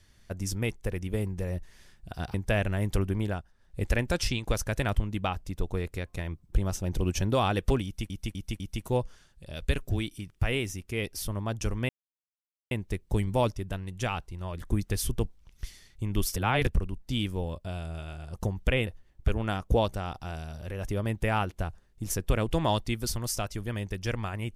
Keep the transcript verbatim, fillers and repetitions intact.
di smettere di vendere uh, interna entro il duemilatrentacinque, ha scatenato un dibattito che, che, che prima stava introducendo Ale, politico, eh, per cui i paesi che sono maggiormente coinvolti e danneggiati, no, il cui tessuto industriale e produttivo eh, comprende per una quota eh, relativamente alta il settore automotive, sono stati ovviamente Germania,